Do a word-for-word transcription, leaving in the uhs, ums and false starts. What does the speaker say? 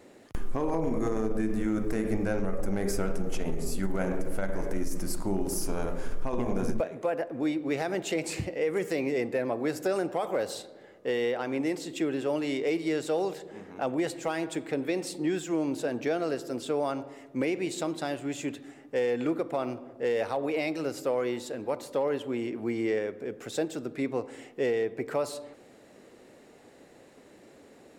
How long uh, did you take in Denmark to make certain changes? You went to faculties, to schools. Uh, how long does it but, take? But we, we haven't changed everything in Denmark. We're still in progress. Uh, I mean, the Institute is only eight years old, mm-hmm. and we are trying to convince newsrooms and journalists and so on. Maybe sometimes we should uh, look upon uh, how we angle the stories and what stories we, we uh, present to the people, uh, because